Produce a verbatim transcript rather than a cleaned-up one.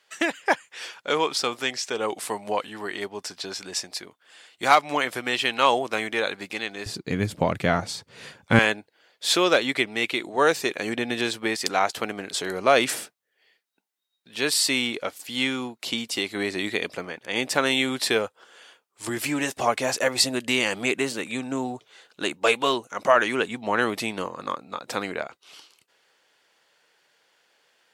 I hope something stood out from what you were able to just listen to. You have more information now than you did at the beginning of this, in this podcast. And so that you can make it worth it and you didn't just waste the last twenty minutes of your life, just see a few key takeaways that you can implement. I ain't telling you to review this podcast every single day and make this like you knew, like Bible and part of you, like you morning routine. No, I'm not, not telling you that.